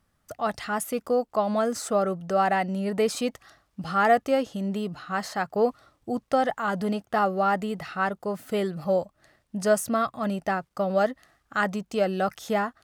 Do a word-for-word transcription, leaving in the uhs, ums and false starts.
अठासीको कमल स्वरूपद्वारा निर्देशित भारतीय हिन्दी भाषाको उत्तरआधुनिकतावादी धारको फिल्म हो जसमा अनिता कँवर, आदित्य लखिया